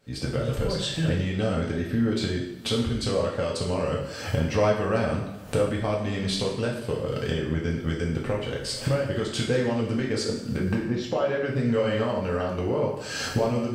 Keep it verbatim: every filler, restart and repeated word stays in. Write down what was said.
these developers. Course, yeah. And you know that if you were to jump into our car tomorrow and drive around, there'll be hardly any stock left for, uh, within within the projects. Right. Because today, one of the biggest, despite everything going on around the world, one of the